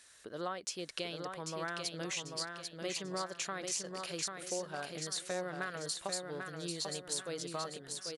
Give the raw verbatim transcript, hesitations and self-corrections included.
But the light he had gained upon Morin's motions made him rather try to set the case before her in as fair a manner as possible than use any persuasive arguments.